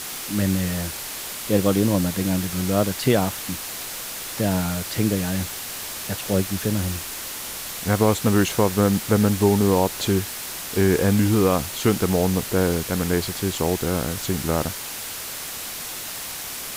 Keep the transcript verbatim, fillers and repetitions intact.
Men øh, jeg vil godt indrømme, at dengang det blev lørdag til aften, der tænker jeg, jeg tror ikke, vi finder hende. Jeg var også nervøs for, hvad, hvad man vågnede op til øh, af nyheder søndag morgen, da, da man lagde sig til at sove der sent lørdag.